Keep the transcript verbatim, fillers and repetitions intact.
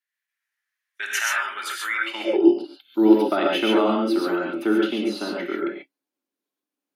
The town was free peopled, ruled by Chouans around the thirteenth century.